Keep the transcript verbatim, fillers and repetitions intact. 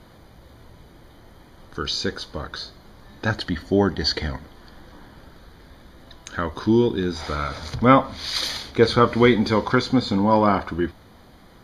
for six bucks. That's before discount. How cool is that? Well, guess we'll have to wait until Christmas and well after we